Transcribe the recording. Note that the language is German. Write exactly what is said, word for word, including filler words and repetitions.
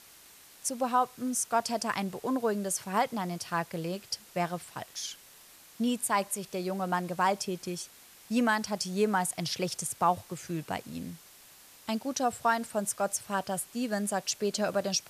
Zu behaupten, Scott hätte ein beunruhigendes Verhalten an den Tag gelegt, wäre falsch. Nie zeigt sich der junge Mann gewalttätig. Niemand hatte jemals ein schlechtes Bauchgefühl bei ihm. Ein guter Freund von Scotts Vater Steven sagt später über den